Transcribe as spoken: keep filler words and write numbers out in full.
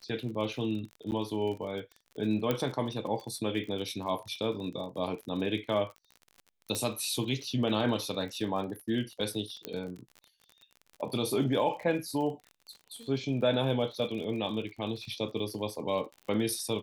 Seattle war schon immer so, weil in Deutschland kam ich halt auch aus einer regnerischen Hafenstadt und da war halt in Amerika, das hat sich so richtig wie meine Heimatstadt eigentlich immer angefühlt. Ich weiß nicht, ähm, ob du das irgendwie auch kennst, so zwischen deiner Heimatstadt und irgendeiner amerikanischen Stadt oder sowas, aber bei mir ist es halt